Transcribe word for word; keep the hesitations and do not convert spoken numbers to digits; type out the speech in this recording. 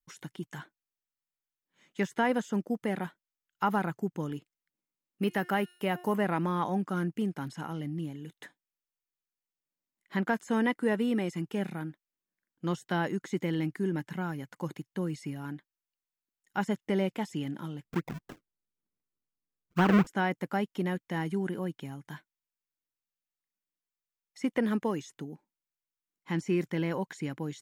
musta kita. Jos taivas on kupera, avara kupoli, mitä kaikkea kovera maa onkaan pintansa alle niellyt. Hän katsoo näkyä viimeisen kerran, nostaa yksitellen kylmät raajat kohti toisiaan, asettelee käsien alle kukut. Varmistaa, että kaikki näyttää juuri oikealta. Sitten hän poistuu. Hän siirtelee oksia pois